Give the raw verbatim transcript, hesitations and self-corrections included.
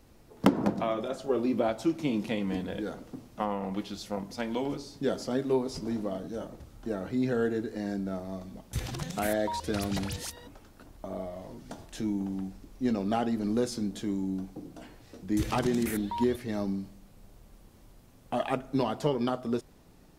Uh, that's where Levi Tuking came in at, yeah. um, which is from Saint Louis? Yeah, Saint Louis, Levi, yeah. Yeah, he heard it, and um, I asked him uh, to, you know, not even listen to the, I didn't even give him, I, I, no, I told him not to listen